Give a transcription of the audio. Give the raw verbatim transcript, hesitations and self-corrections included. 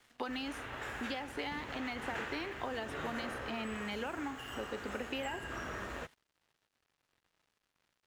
Pones ya sea en el sartén o las pones en el horno, lo que tú prefieras.